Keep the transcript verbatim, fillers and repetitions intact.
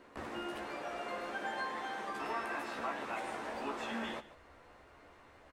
ご注意。